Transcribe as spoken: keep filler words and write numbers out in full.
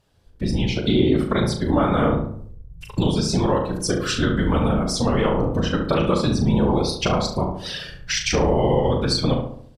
Пізніше. І, в принципі, в мене, ну, за сім років цих в шлюбі в мене самов'явлення про шлюб теж досить змінювалося часто, що десь воно